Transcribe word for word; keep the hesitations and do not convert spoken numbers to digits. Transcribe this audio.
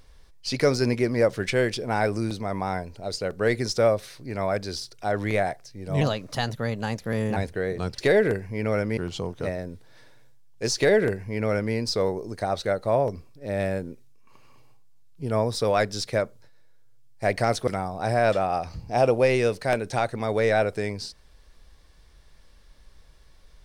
she comes in to get me up for church, and I lose my mind. I start breaking stuff. You know, I just, I react, you know. You're like tenth grade, ninth grade. ninth grade. Ninth. Scared her, you know what I mean? It's okay. And it scared her, you know what I mean? So the cops got called. And, you know, so I just kept, had consequences now. I had, uh, I had a way of kind of talking my way out of things.